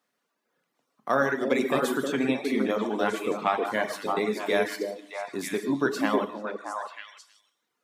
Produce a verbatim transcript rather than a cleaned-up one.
All right, everybody, thanks for tuning in to Notable Nashville Podcast. Today's guest is the uber talented